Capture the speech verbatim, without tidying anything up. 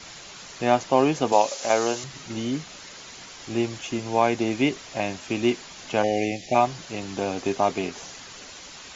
There are stories about Aaron Lee, Lim Chee Wai David, and Philip Jeyaretnam in the database.